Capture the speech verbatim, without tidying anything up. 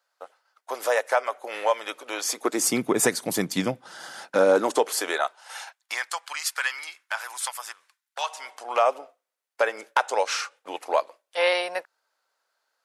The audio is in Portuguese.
quando vai à cama com um homem de, de cinquenta e cinco, é sexo consentido? Uh, não estou a perceber nada. E então, por isso, para mim, a Revolução Francesa é ótimo por um lado, para mim, atroz do outro lado. É